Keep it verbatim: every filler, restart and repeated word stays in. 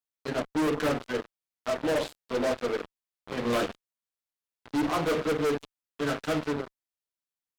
in a poor country have lost the lottery in life. The underprivileged in a country that